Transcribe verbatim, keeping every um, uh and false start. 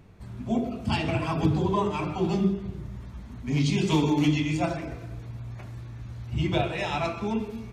Bút thay vào áo của tôi đó, áo tôi đó, mình chỉ rồi rồi gì đi sao? Hi bảo đấy áo tôi